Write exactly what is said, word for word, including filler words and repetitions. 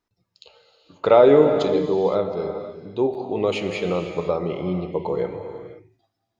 "W kraju, gdzie nie było Ewy, duch unosił się nad wodami i niepokojem."